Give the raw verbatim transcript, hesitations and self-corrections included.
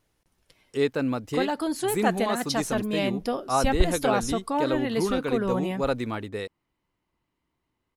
Con la consueta tenacia Sarmiento si apprestò a soccorrere le sue colonie.